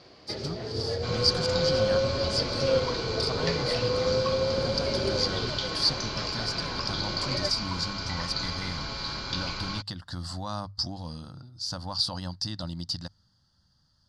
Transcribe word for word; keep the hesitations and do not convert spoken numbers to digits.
C'est bien. Mais ce que je trouve génial, c'est qu'on travaille dans une école, contacte de jeunes, et tu sais que le podcast est avant tout destiné aux jeunes pour espérer euh, leur donner quelques voies pour euh, savoir s'orienter dans les métiers de la